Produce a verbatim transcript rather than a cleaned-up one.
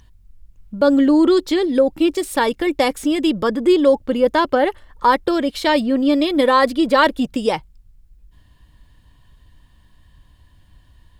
बंगलुरु च लोकें च साइकल टैक्सियें दी बधदी लोकप्रियता पर आटो रिक्शा यूनियनें नराजगी जाह्‌र कीती ऐ।